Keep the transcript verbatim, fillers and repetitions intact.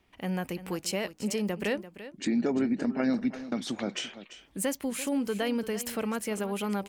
na tej płycie. Dzień dobry. Dzień dobry, witam panią, witam słuchaczy. Zespół Szum, dodajmy, to jest formacja założona